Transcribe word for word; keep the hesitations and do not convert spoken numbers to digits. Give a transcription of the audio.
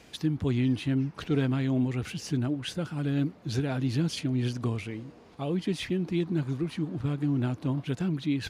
z tym pojęciem, które mają może wszyscy na ustach, ale z realizacją jest gorzej. A Ojciec Święty jednak zwrócił uwagę na to, że tam, gdzie jest